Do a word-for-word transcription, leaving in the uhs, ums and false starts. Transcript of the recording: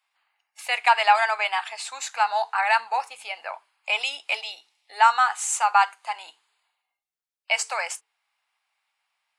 Cerca de la hora novena, Jesús clamó a gran voz diciendo: Elí, Elí, lama sabactani. Esto es: